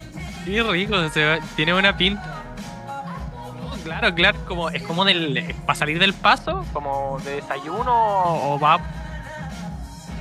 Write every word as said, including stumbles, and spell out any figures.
Qué rico, se ve- tiene buena pinta. No, claro, claro, como, es como del, para salir del paso, como de desayuno o va